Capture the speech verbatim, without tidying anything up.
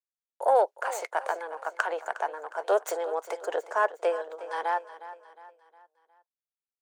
を貸方なのか借方なのかどっちに持ってくるかっていうのを習っ